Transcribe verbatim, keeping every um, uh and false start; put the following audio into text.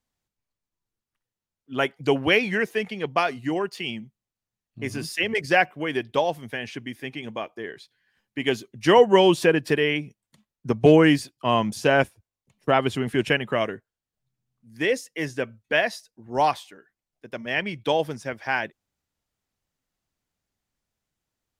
like the way you're thinking about your team mm-hmm. is the same exact way that Dolphin fans should be thinking about theirs. Because Joe Rose said it today, the boys, um, Seth, Travis Wingfield, Channing Crowder. This is the best roster that the Miami Dolphins have had